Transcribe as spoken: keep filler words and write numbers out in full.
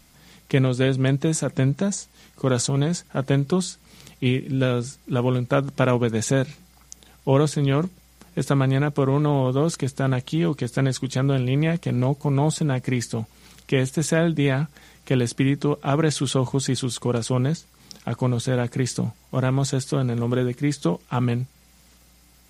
que nos des mentes atentas, corazones atentos y las, la voluntad para obedecer. Oro, Señor, esta mañana por uno o dos que están aquí o que están escuchando en línea que no conocen a Cristo, que este sea el día que el Espíritu abre sus ojos y sus corazones a conocer a Cristo. Oramos esto en el nombre de Cristo. Amén.